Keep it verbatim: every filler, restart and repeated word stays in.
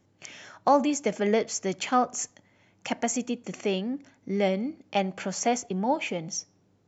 All this develops the child's capacity to think, learn, and process emotions.